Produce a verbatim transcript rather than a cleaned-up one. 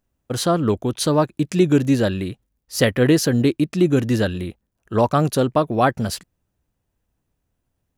वर्सा लोकोत्सवाक इतली गर्दी जाल्ली, सॅटर्डे सण्डे इतली गर्दी जाल्ली, लोकांक चलपाक वाट नासली.